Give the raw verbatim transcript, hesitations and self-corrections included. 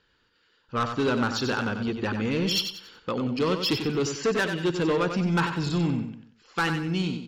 رفته در مسجد اموی دمشق و اونجا چهل و سه دقیقه تلاوتی محزون، فنی